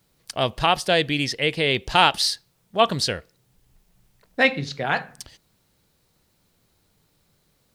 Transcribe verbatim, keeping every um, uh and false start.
of Pops Diabetes, a k a. Pops. Welcome, sir. Thank you, Scott.